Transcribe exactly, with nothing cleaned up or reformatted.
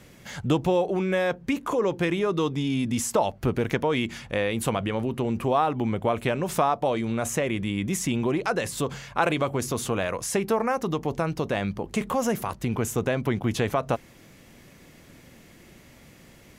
Dopo un piccolo periodo di, di stop, perché poi eh, insomma abbiamo avuto un tuo album qualche anno fa, poi una serie di, di singoli, adesso arriva questo Solero. Sei tornato dopo tanto tempo, che cosa hai fatto in questo tempo in cui ci hai fatta?